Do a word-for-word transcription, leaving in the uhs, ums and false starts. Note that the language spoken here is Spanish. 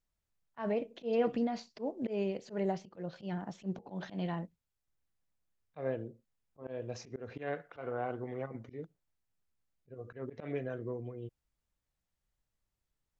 A ver, ¿qué opinas tú de, sobre la psicología, así un poco en general? A ver, pues la psicología, claro, es algo muy amplio, pero creo que también es algo muy,